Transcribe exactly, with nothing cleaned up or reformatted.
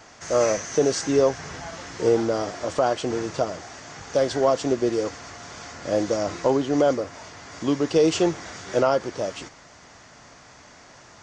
uh, thin as steel in uh, a fraction of the time. Thanks for watching the video, and uh, always remember, lubrication and eye protection.